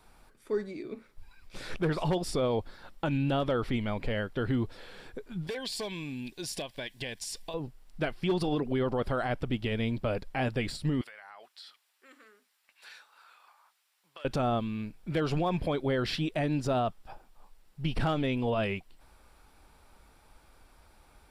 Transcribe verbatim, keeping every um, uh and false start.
For you. There's also another female character who, there's some stuff that gets, uh, that feels a little weird with her at the beginning, but as they smooth it out. Mm-hmm. But, um, there's one point where she ends up becoming, like,